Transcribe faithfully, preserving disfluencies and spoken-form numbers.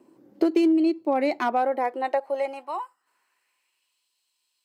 তো তিন মিনিট পরে আবারও ঢাকনাটা খুলে নিব।